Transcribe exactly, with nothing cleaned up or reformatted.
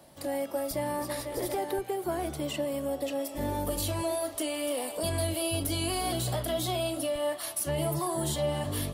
Твои глаза, взгляд убивает, вижу его даже во снах. Почему ты ненавидишь отражение свое в луже?